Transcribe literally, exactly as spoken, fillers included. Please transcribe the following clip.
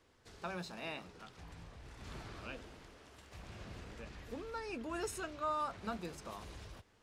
たまりましたね。こんなにゴエダスさんがなんていうんですか、